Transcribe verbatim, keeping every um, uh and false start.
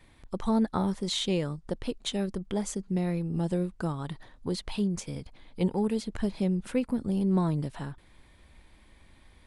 Upon Arthur's shield the picture of the Blessed Mary, Mother of God, was painted in order to put him frequently in mind of her.